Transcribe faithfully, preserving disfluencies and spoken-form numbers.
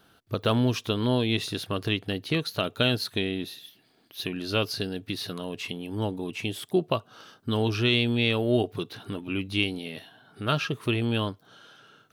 Потому что, ну, если смотреть на текст, аккаинская цивилизация написана очень немного, очень скупо, но уже имея опыт наблюдения наших времен,